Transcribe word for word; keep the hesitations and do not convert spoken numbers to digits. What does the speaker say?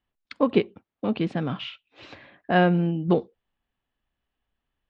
OK, OK, ça marche. Hem, bon